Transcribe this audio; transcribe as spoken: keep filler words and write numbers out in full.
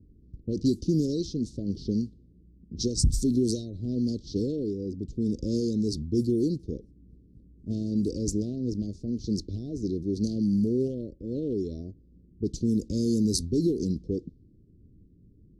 Right? The accumulation function just figures out how much area is between A and this bigger input. And as long as my function's positive, there's now more area between A and this bigger input